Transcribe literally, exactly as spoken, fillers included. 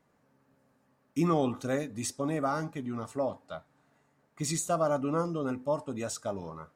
Inoltre disponeva anche di una flotta, che si stava radunando nel porto di Ascalona.